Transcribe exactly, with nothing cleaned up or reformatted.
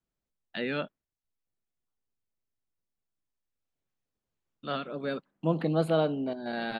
ايوه. نهار ابيض. ممكن مثلا